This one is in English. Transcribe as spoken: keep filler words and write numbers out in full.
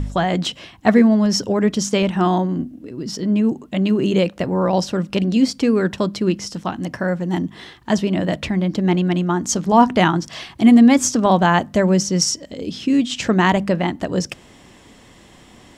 pledge. Everyone was ordered to stay at home. It was a new a new edict that we were all sort of getting used to. We were told two weeks to flatten the curve. And then, as we know, that turned into many, many months of lockdowns. And in the midst of all that, there was this huge traumatic event that was